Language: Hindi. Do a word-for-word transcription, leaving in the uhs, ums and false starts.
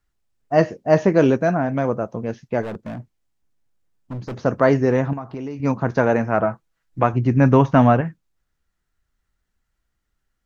ऐसे ऐसे कर लेते हैं ना, मैं बताता हूँ कैसे क्या करते हैं। हम सब सरप्राइज दे रहे हैं, हम अकेले ही क्यों खर्चा करें सारा, बाकी जितने दोस्त हैं हमारे।